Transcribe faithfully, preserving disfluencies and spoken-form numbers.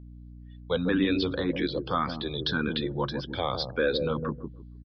When millions of ages are past in eternity, what is past bears no proportion.